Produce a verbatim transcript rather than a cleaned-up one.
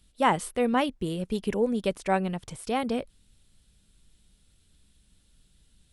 Yes, there might be if he could only get strong enough to stand it.